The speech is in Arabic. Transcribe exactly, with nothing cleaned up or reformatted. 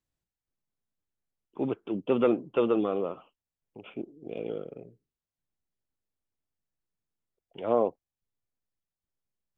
وبت- وبتفضل بتفضل مع يعني. اه